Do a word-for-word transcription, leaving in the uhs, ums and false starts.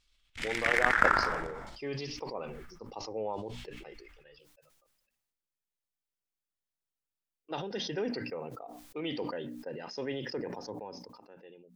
問題があったりしたらもう休日とかでもずっとパソコンは持ってないといけない状態だったんで、だ本当にひどい時はなんか海とか行ったり遊びに行く時はパソコンはずっと片手に持って